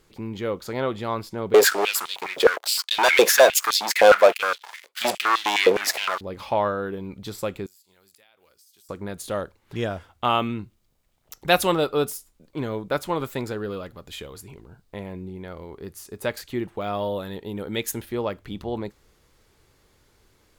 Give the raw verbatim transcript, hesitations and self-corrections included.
making jokes. Like, I know Jon Snow basically isn't making any jokes. And that makes sense, because he's kind of like a, he's broody and he's kind of like hard and just like his, you know, his dad was, just like Ned Stark. Yeah. Um, that's one of the, that's, you know, that's one of the things I really like about the show is the humor. And, you know, it's, it's executed well, and it, you know, it makes them feel like people, make